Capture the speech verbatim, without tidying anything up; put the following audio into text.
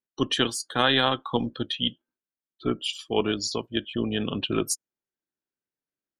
Butyrskaya competed for the Soviet Union until its